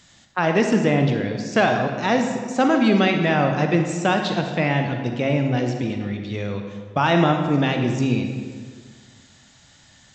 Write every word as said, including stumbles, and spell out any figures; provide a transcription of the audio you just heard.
Hi, this is Andrew. So, as some of you might know, I've been such a fan of the Gay and Lesbian Review by Monthly Magazine.